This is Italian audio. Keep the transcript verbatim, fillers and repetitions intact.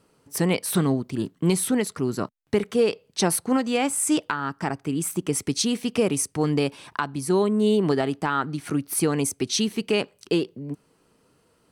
sono utili, nessuno escluso, perché ciascuno di essi ha caratteristiche specifiche, risponde a bisogni, modalità di fruizione specifiche e